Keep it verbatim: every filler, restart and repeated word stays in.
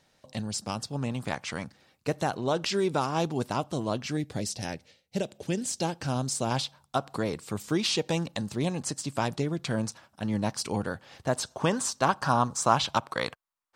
and responsible manufacturing. Get that luxury vibe without the luxury price tag. Hit up quince.com slash upgrade for free shipping and three sixty-five day returns on your next order. That's quince.com slash upgrade.